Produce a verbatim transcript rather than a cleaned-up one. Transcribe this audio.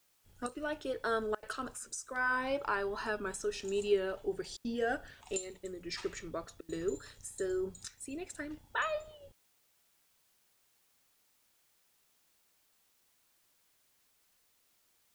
Hope you like it. Um, like, comment, subscribe. I will have my social media over here and in the description box below. So, see you next time. Bye!